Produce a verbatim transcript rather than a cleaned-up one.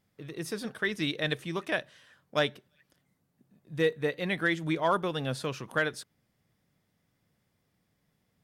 this isn't crazy. And if you look at like the the integration, we are building a social credit